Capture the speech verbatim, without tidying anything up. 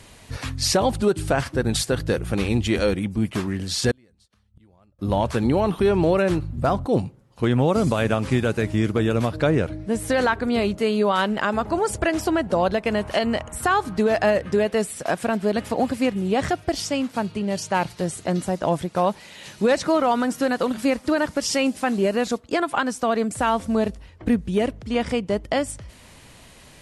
Selfdoodvegter en stigter van die N G O Reboot Your Resilience, Johan Laten. Johan, goeiemôre en welkom. Goeiemôre, baie dankie dat ek hier by julle mag kuier. Dis so lekker om jou hier te hê, Johan. Uh, maar kom ons spring sommer dadelik in dit in. Selfdood uh, dood is uh, verantwoordelik vir ongeveer nege persent van tienersterftes in Suid-Afrika. Hoërskoolramings toon dat ongeveer twintig persent van leerders op een of ander stadium selfmoord probeer pleeg het. Dit is